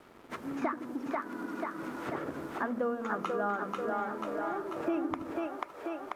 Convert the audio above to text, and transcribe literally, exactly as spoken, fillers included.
I'm doing a vlog, vlog, vlog.